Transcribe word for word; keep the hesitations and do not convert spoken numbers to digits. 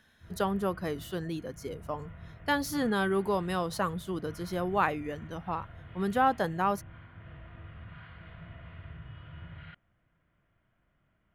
终究可以顺利的解封。但是呢，如果没有上述的这些外援的话，我们就要等到